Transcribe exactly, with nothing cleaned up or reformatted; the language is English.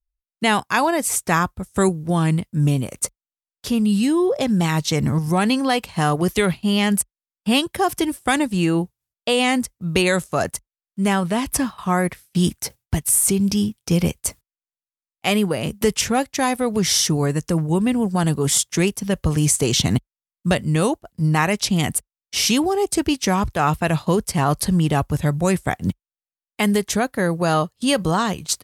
Now, I want to stop for one minute. Can you imagine running like hell with your hands handcuffed in front of you and barefoot? Now, that's a hard feat, but Cindy did it. Anyway, the truck driver was sure that the woman would want to go straight to the police station, but nope, not a chance. She wanted to be dropped off at a hotel to meet up with her boyfriend. And the trucker, well, he obliged.